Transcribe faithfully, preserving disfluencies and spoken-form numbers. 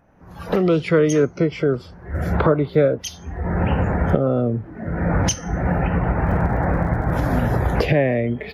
I'm going to try to get a picture of Party Cat's um, tag.